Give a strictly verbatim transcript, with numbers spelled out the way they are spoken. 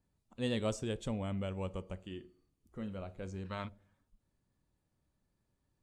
A lényeg az, hogy egy csomó ember volt ott, aki könyvel a kezében,